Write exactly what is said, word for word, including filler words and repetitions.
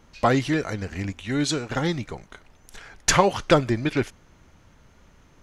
Speichel eine religiöse Reinigung. Taucht dann den Mittelfinger